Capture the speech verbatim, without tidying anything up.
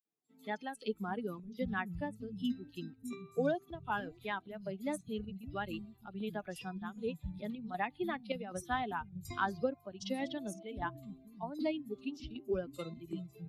त्यातलाच एक मार्ग म्हणजे नाटकाचं ई बुकिंग. ओळख ना पाळख या आपल्या पहिल्याच निर्मितीद्वारे अभिनेता प्रशांत दामले यांनी मराठी नाट्य व्यवसायाला आजवर परिचयाच्या नसलेल्या ऑनलाईन बुकिंगची ओळख करून दिली.